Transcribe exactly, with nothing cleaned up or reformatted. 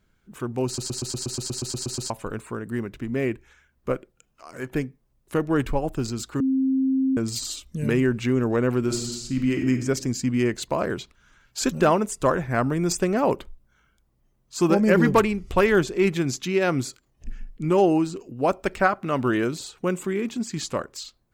for both offer and for an agreement to be made. But I think February twelfth is as crucial as yeah. May or June or whenever this C B A, the existing C B A expires. Sit yeah. down and start hammering this thing out so that well, everybody, we'll... players, agents, G Ms, knows what the cap number is when free agency starts.